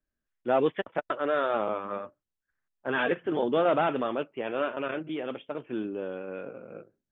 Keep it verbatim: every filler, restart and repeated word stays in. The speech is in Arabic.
لا بص، انا انا عرفت الموضوع ده بعد ما عملت، يعني انا انا عندي انا بشتغل في ال